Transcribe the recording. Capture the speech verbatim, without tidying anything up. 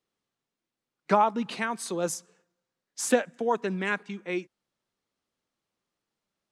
Godly counsel as set forth in Matthew eight.